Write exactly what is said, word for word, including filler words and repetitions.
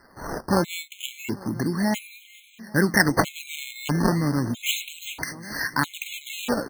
Po druhé, ruka do a